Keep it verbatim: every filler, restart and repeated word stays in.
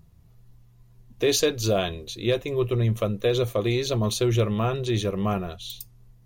Té setze anys i ha tingut una infantesa feliç amb els seus germans i germanes.